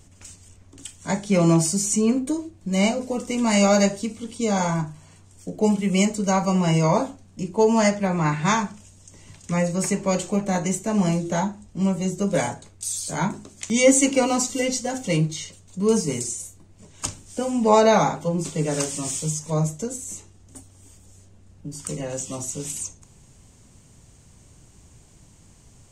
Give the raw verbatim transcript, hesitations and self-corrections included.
Aqui é o nosso cinto, né? Eu cortei maior aqui porque a, o comprimento dava maior. E como é pra amarrar, mas você pode cortar desse tamanho, tá? Uma vez dobrado, tá? E esse aqui é o nosso filete da frente, duas vezes. Então, bora lá. Vamos pegar as nossas costas. Vamos pegar as nossas...